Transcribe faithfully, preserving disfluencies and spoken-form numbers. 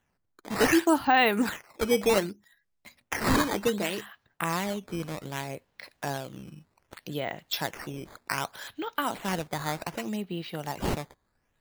Looking for home in the gym. Isn't a gym date? I do not like, um, yeah, tracksuits out. Not outside of the house. I think maybe if you're like